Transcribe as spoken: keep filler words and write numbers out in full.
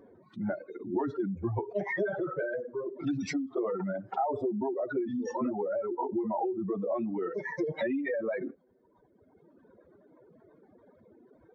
Worse than broke. This is a true story, man. I was so broke I couldn't use underwear. I had to wear my oldest brother underwear, and he had like